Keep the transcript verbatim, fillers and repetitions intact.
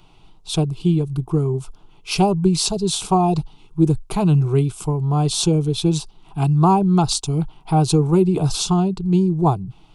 said he of the Grove, shall be satisfied with a canonry for my services, and my master has already assigned me one.